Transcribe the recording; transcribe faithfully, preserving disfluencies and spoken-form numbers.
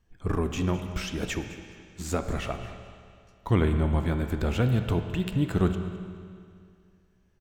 Rodziną i przyjaciółmi zapraszamy. Kolejne omawiane wydarzenie to piknik rodziny.